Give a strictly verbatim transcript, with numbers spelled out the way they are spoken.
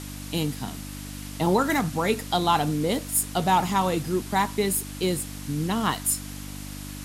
income. And we're going to break a lot of myths about how a group practice is not